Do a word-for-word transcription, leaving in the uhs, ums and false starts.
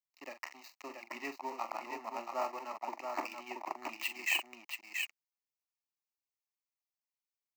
kira Kristo ibirego abaroma bazabona ko bikwiriye kumwicisha